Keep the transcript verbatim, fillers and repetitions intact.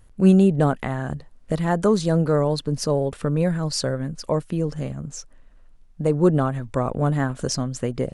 We need not add that had those young girls been sold for mere house servants or field hands, they would not have brought one half the sums they did.